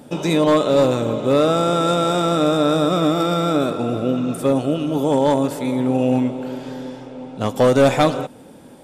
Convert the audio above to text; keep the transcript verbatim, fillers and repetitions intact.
آباؤهم فهم غافلون لقد حق